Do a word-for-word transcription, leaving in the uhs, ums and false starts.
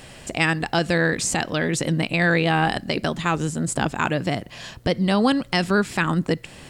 and other settlers in the area. They built houses and stuff out of it. But no one ever found the